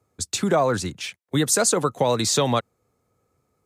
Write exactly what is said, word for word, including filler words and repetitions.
two dollars each. We obsess over quality so much.